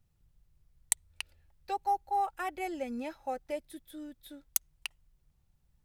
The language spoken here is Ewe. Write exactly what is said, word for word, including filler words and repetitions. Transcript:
To kɔkɔ aɖe le nye xɔ te tututu.